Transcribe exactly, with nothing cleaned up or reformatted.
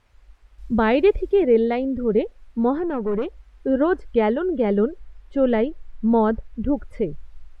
বাইরে থেকে রেললাইন ধরে মহানগরে রোজ গ্যালন গ্যালন চোলাই মদ ঢুকছে।